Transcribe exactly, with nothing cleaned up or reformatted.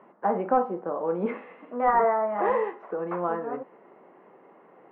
As because she's the only. Yeah, yeah, yeah. She's the only one. Mm-hmm. With